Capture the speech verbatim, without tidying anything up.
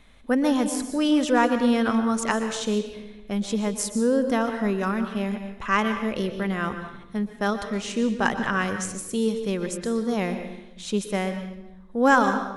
When they had squeezed Raggedy Ann almost out of shape, and she had smoothed out her yarn hair, patted her apron out, and felt her shoe button eyes to see if they were still there, she said, "Well,